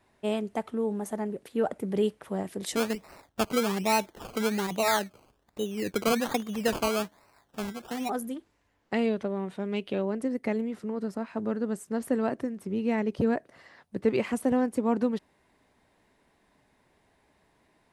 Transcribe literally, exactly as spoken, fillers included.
تاكلوا مثلا في وقت بريك في الشغل، تاكلوا مع بعض، تخرجوا مع بعض، تجربوا حاجة جديدة سوا. فاهمة قصدي؟ ايوه طبعا فهماكي. هو انت بتتكلمي في نقطة صح برضو، بس في نفس الوقت انت بيجي عليكي وقت بتبقي حاسة لو انت برضو مش